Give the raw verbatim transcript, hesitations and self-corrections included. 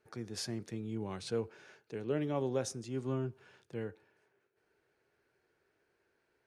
exactly the same thing you are. So they're learning all the lessons you've learned. They're